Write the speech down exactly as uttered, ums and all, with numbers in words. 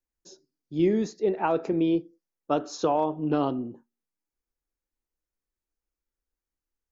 used in alchemy but saw none.